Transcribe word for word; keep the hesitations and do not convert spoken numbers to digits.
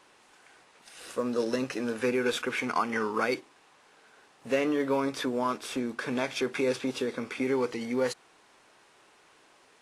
from the link in the video description on your right. Then you're going to want to connect your P S P to your computer with a U S B.